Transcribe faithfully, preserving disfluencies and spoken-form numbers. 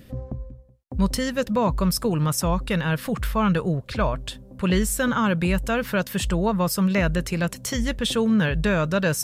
Motivet bakom skolmassakern är fortfarande oklart. Polisen arbetar för att förstå vad som ledde till att tio personer dödades